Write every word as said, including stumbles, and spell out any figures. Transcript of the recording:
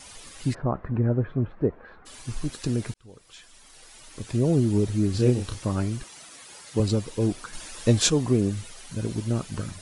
He sought to gather some sticks with which to make a torch, but the only wood he was able to find was of oak, and so green that it would not burn.